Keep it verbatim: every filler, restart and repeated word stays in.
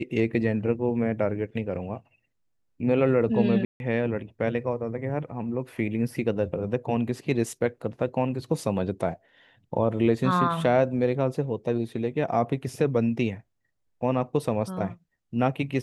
एक जेंडर को मैं टारगेट नहीं करूंगा। मतलब लड़कों में हम्म। भी है और लड़की, पहले का होता था कि यार हम लोग फीलिंग्स की कदर करते थे, कौन किसकी रिस्पेक्ट करता है, कौन किसको समझता है। और रिलेशनशिप हाँ। शायद मेरे ख्याल से होता भी इसलिए कि आप ही किससे बनती है, कौन आपको समझता है, हाँ। ना कि किस